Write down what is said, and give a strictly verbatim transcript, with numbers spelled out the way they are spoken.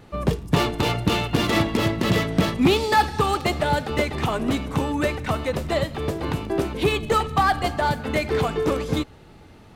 みんなと出たって蚊に声かけて、人ば出たって蚊と